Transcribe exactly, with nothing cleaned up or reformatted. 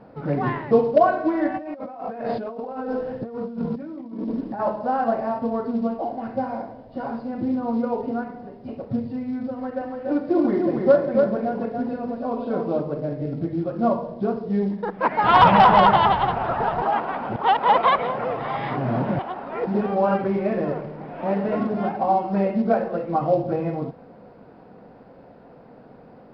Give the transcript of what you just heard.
Crazy. The one weird thing about that show was there was this dude outside, like afterwards, who was like, "Oh my God, Childish Gambino, yo, can I take a picture of you?" Something like that. Like, it was two weird things. First thing was like, I was like, I was like, "Oh sure." So I was like, "Can I get the picture?" He's like, "No, just you." He didn't want to be in it, and then he was like, "Oh man, you got like my whole band was."